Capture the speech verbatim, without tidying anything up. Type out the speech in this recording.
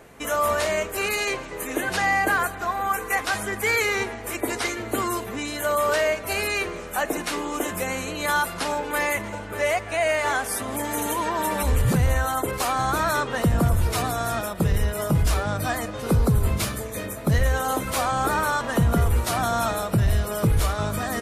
रोएगी फिर मेरा तोड़ के हंस दी, एक दिन तू भी रोएगी, आज दूर गई आंखों में देखे आंसू। बेवफा बेवफा बेवफा है तू, बेवफा बेवफा बेवफा है